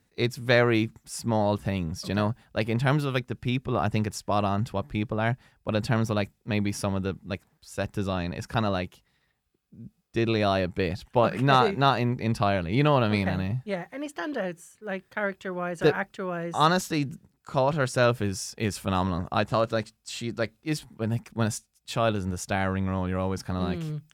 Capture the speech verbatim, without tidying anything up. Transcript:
it's very small things, okay. you know, like in terms of like the people, I think it's spot on to what people are, but in terms of like maybe some of the like set design, it's kind of like diddly eye a bit, but okay. not not in, entirely, you know what I mean? Okay. Annie? Yeah. Any standouts like character wise or the, actor wise? Honestly, Caught herself is is phenomenal. I thought like she like is when like, when a child is in the starring role, you're always kind of like mm.